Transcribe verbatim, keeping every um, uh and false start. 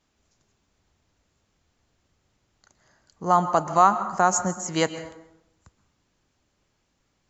лампа два красный цвет